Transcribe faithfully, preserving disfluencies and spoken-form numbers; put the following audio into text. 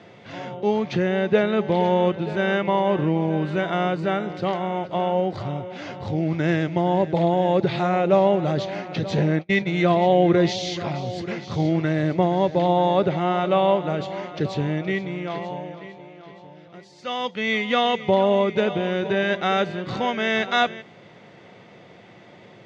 او که دل برد ز ما روز ازل تا آخر، خون ما باد حلالش که چنین یارش هست، خون ما باد حلالش که چنین یارش. ساقی یا باده بده از خم اب